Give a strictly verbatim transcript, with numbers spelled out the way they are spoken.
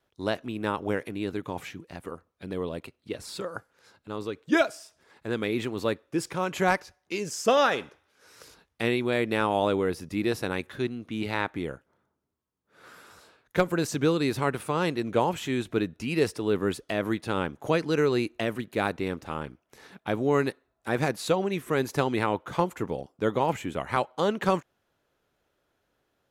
let me not wear any other golf shoe ever. And they were like, yes, sir. And I was like, yes. And then my agent was like, this contract is signed. Anyway, now all I wear is Adidas, and I couldn't be happier. Comfort and stability is hard to find in golf shoes, but Adidas delivers every time. Quite literally every goddamn time. I've worn, I've had so many friends tell me how comfortable their golf shoes are, how uncomfortable.